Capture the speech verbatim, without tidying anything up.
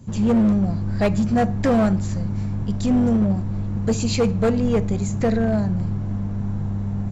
вино, ходить на танцы и кино, и посещать балеты, рестораны.